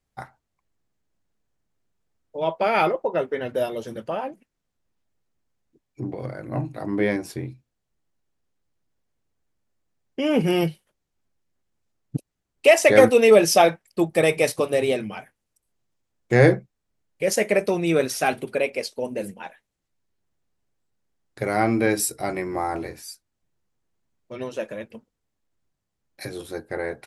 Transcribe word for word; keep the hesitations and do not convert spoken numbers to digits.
Ah, O apágalo porque al final te dan la opción de pagar. bueno, también sí. Ujú. ¿Qué ¿Qué? secreto universal tú crees que escondería el mar? ¿Qué? ¿Qué secreto universal tú crees que esconde el mar? Grandes animales. Bueno, un secreto. Es su secreto.